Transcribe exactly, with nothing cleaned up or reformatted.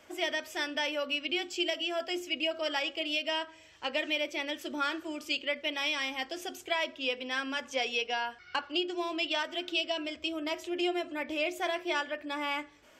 ज्यादा पसंद आई होगी। वीडियो अच्छी लगी हो तो इस वीडियो को लाइक करिएगा। अगर मेरे चैनल सुभान फूड सीक्रेट पे नए आए हैं तो सब्सक्राइब किए बिना मत जाइएगा। अपनी दुआओं में याद रखिएगा। मिलती हूँ नेक्स्ट वीडियो में। अपना ढेर सारा ख्याल रखना है।